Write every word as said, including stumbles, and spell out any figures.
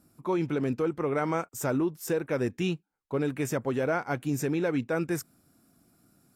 México implementó el programa Salud Cerca de Ti, con el que se apoyará a quince mil habitantes